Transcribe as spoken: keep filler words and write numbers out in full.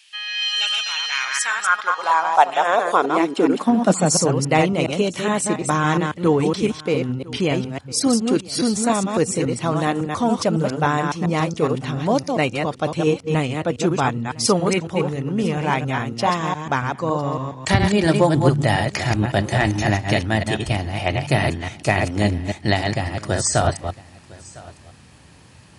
สามารถลดล้างปัญหาความยากจนของประชาชนได้ในเขตห้าสิบบ้านโดยคิดเป็นเพียง ศูนย์จุดศูนย์สามเปอร์เซ็นต์ เท่านั้นของจำนวนบ้านที่ยากจนทั้งหมดในทั่วประเทศในปัจจุบันส่งเร็จผลเงินมีรายงานจากบาโกท่านวิรวงศ์บุตรคำประธานคณะกรรมาธิการแผนการการเงินและการตรวจสอบ